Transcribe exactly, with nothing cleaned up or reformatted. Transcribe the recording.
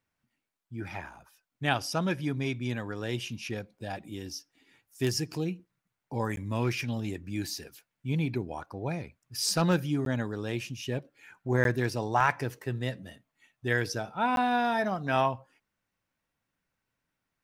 you have. Now, some of you may be in a relationship that is physically or emotionally abusive. You need to walk away. Some of you are in a relationship where there's a lack of commitment. There's a, ah, I don't know.